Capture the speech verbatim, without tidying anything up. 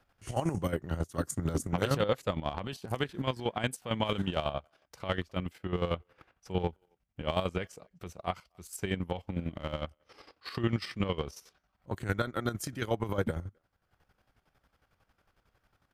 Pornobalken hast wachsen lassen. Habe ja? ich ja öfter mal. Habe ich, hab ich immer so ein, zwei Mal im Jahr. Trage ich dann für so ja sechs bis acht bis zehn Wochen äh, schön Schnörres. Okay, und dann, und dann zieht die Raupe weiter.